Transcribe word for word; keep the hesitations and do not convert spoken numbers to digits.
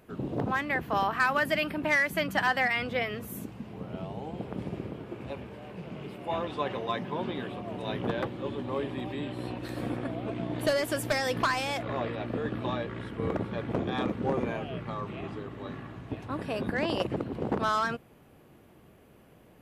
Wonderful. How was it in comparison to other engines? Well, as far as like a Lycoming or something like that, those are noisy beasts. So this was fairly quiet? Oh yeah, very quiet and smooth. Had added, more than adequate power for this airplane. Okay, great. Well, I'm